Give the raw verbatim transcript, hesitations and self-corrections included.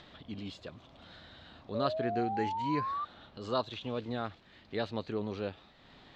и листьям. У нас передают дожди с завтрашнего дня. Я смотрю, он уже